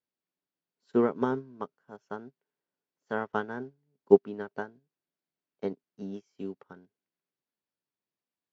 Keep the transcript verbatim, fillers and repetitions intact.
Suratman Markasan, Saravanan Gopinathan, and Yee Siew Pun.